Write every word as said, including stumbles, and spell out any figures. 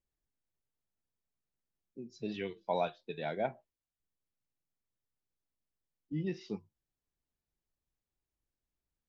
Você já ouviu falar de T D A H? Isso.